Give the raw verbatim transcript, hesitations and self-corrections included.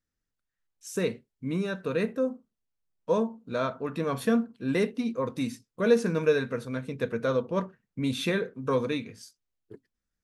C. Mia Toretto. O la última opción, Leti Ortiz. ¿Cuál es el nombre del personaje interpretado por Michelle Rodríguez?